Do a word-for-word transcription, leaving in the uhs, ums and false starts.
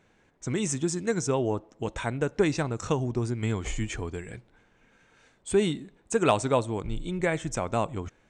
什么意思？就是那个时候我我谈的对象的客户都是没有需求的人，所以这个老师告诉我，你应该去找到有